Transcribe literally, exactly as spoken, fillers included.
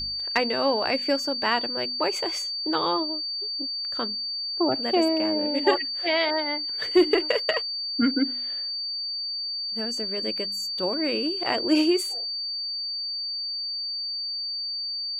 I know. I feel so bad. I'm like, Moises, no. Come. Let us gather. That was a really good story, at least.